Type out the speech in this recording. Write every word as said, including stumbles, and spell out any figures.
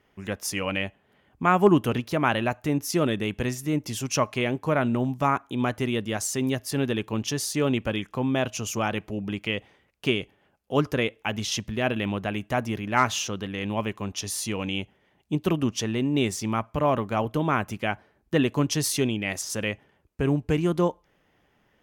divulgazione, ma ha voluto richiamare l'attenzione dei presidenti su ciò che ancora non va in materia di assegnazione delle concessioni per il commercio su aree pubbliche che, oltre a disciplinare le modalità di rilascio delle nuove concessioni, introduce l'ennesima proroga automatica delle concessioni in essere per un periodo